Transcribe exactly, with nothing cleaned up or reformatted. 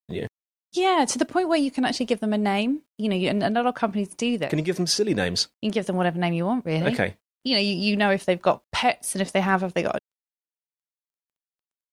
Yeah. Yeah, to the point where you can actually give them a name. You know, and a lot of companies do this. Can you give them silly names? You can give them whatever name you want, really. Okay. You know, you, you know if they've got pets and if they have, have they got